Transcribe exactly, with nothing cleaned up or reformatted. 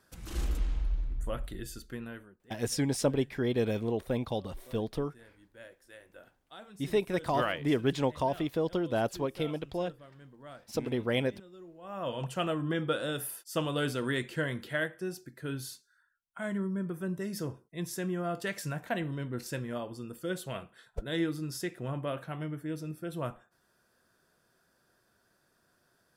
Fuck yes, it's been over a decade. As soon as somebody created a little thing called a filter, you think the coffee, right. the original coffee filter, that's what came into play? Somebody mm. ran it. A little while. I'm trying to remember if some of those are reoccurring characters, because I only remember Vin Diesel and Samuel L. Jackson. I can't even remember if Samuel L. was in the first one. I know he was in the second one, but I can't remember if he was in the first one.